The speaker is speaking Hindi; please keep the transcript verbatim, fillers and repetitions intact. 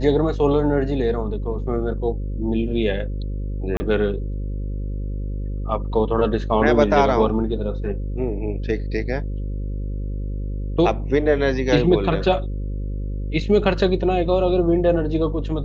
जी अगर मैं सोलर एनर्जी ले रहा हूँ, देखो उसमें मेरे को मिल रही है, अगर आपको थोड़ा डिस्काउंट मैं भी मिल बता जाएगा रहा हूँ। गवर्नमेंट की तरफ से, हम्म हम्म ठीक ठीक है। तो आप विंड एनर्जी का ही इसमें बोल रहे हो। खर्चा इसमें खर्चा कितना आएगा, और अगर विंड एनर्जी का कुछ